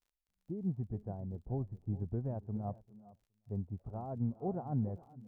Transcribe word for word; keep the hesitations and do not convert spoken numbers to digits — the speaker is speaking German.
Geben Sie bitte eine positive Bewertung ab. Wenn Sie Fragen oder Anmerkungen